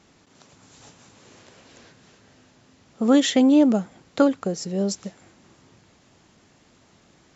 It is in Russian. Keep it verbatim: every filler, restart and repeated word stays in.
выше неба только звезды